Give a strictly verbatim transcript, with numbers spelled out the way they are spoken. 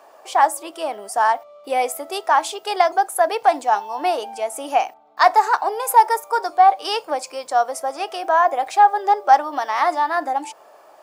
शास्त्री के अनुसार यह स्थिति काशी के लगभग सभी पंचांगों में एक जैसी है। अतः उन्नीस अगस्त को दोपहर एक बज के चौबीस बजे के बाद रक्षाबंधन पर्व मनाया जाना धर्म